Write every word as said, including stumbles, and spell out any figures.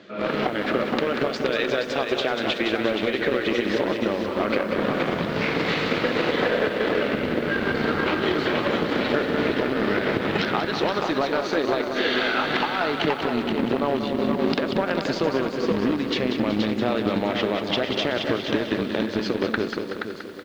Paula Costa, is that a tougher challenge for you than Rose Whittaker, or do you think so? No, okay. I just honestly, like I say, like, I came from, when I was, that's why Anderson Silva really changed my mentality about martial arts. Jackie Chan first did, and Anderson Silva, because